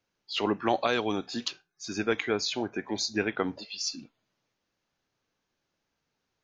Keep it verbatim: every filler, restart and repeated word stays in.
Sur le plan aéronautique, ces évacuations étaient considérées comme difficiles.